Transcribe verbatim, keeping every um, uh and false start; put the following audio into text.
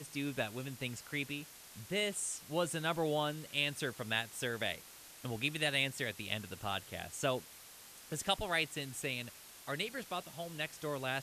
dude that women thinks creepy? This was the number one answer from that survey. And we'll give you that answer at the end of the podcast. So this couple writes in saying, our neighbors bought the home next door last